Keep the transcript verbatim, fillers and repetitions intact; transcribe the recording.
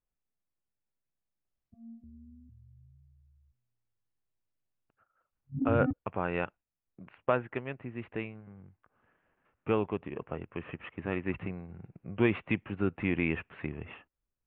Ah, opá, yeah. Basicamente existem, pelo que eu tive, opá, e depois fui pesquisar, existem dois tipos de teorias possíveis.